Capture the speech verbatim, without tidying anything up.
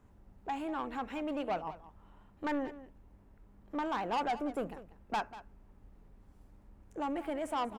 ไปให้น้องทำให้ไม่ดีกว่าหรอมันมันหลายรอบแล้วจริงๆอะแบบเราไม่เคยได้ซ้อม